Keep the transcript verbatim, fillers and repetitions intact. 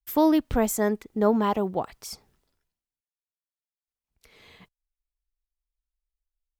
fully present no matter what.